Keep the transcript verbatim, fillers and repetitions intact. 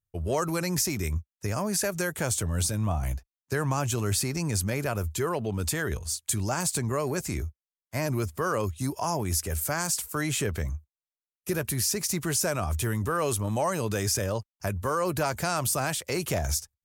Award-winning seating, they always have their customers in mind. Their modular seating is made out of durable materials to last and grow with you. And with Burrow, you always get fast, free shipping. Get up to sixty percent off during Burrow's Memorial Day sale at burrow.com slash ACAST.